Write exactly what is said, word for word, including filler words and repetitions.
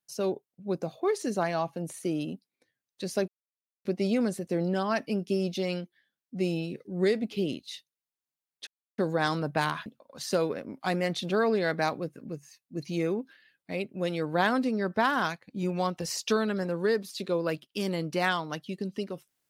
So with the horses, I often see, just like with the humans, that they're not engaging the rib cage around the back. So I mentioned earlier about with, with, with you, right? When you're rounding your back, you want the sternum and the ribs to go like in and down. Like you can think of